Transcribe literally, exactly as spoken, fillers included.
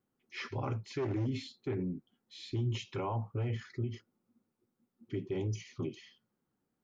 Schwarze Listen sind strafrechtlich bedenklich.